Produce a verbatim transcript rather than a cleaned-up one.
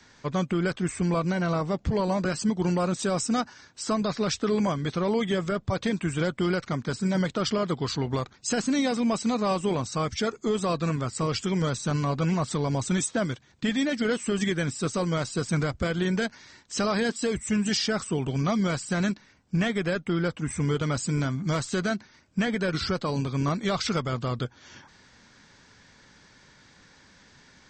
Dövlət rüsumlarından əlavə pul alan rəsmi qurumların siyahısına standartlaşdırılma, metrologiya və patent üzrə Dövlət Komitəsinin əməkdaşları da qoşulublar. Səsinin yazılmasına razı olan sahibkar öz adının və çalışdığı müəssisənin adının açıqlamasını istəmir. Dediyinə görə sözü gedən istehsal müəssisəsinin rəhbərliyində səlahiyyət isə üçüncü şəxs olduğundan müəssisənin nə qədər dövlət rüsumu ödəməsindən, müəssisədən nə qədər rüşvət alındığından yaxşı xəbərdardır.